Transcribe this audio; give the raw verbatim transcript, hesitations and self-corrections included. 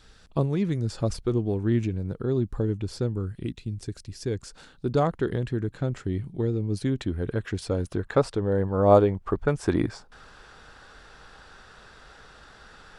On leaving this hospitable region in the early part of December eighteen sixty-six, the doctor entered a country where the Mazutu had exercised their customary marauding propensities.